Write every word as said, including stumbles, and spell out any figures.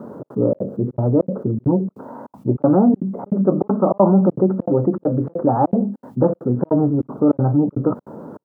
في الشهادات في البنوك. وكمان حته البورصه اه ممكن تكسب وتكسب بشكل عالي، بس فيها نسبه خساره انك ممكن تخسر